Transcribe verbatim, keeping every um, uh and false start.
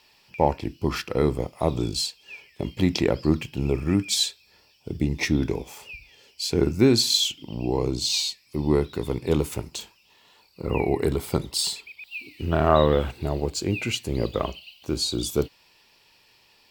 partly pushed over, others completely uprooted and the roots have been chewed off. So this was the work of an elephant uh, or elephants. Now, uh, now what's interesting about this is that